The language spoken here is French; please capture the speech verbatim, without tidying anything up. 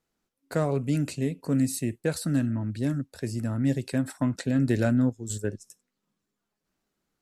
Carl Binkley connaissait personnellement bien le président américain Franklin Delano Roosevelt.